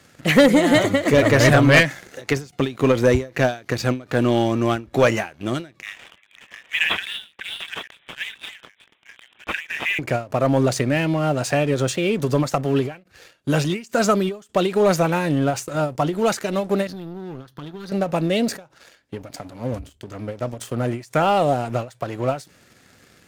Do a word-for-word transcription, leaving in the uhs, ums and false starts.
que, que, sembla, aquestes pel·lícules deia que, que sembla que no, no han quallat, no? Que parla molt de cinema, de sèries o així, tothom està publicant les llistes de millors pel·lícules de l'any, les uh, pel·lícules que no coneix ningú, les pel·lícules independents que... I he pensat, no, doncs tu també te pots fer una llista de, de les pel·lícules